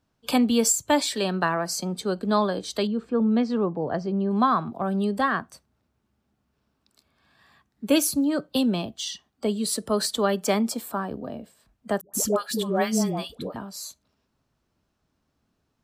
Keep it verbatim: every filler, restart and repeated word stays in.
It can be especially embarrassing to acknowledge that you feel miserable as a new mom or a new dad. This new image that you're supposed to identify with, that's supposed to resonate with us,